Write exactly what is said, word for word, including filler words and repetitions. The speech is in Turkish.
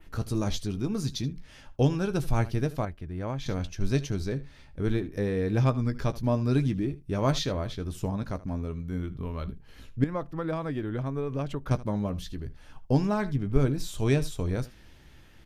katılaştırdığımız için onları da fark ede fark ede yavaş yavaş çöze çöze böyle e, lahananın katmanları gibi yavaş yavaş ya da soğanı katmanları mı denir normalde. Benim aklıma lahana geliyor. Lahanada daha çok katman varmış gibi. Onlar gibi böyle soya soya